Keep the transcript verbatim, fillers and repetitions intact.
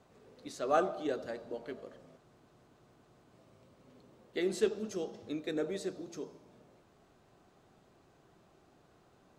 कि सवाल किया था एक मौके पर कि इनसे पूछो, इनके नबी से पूछो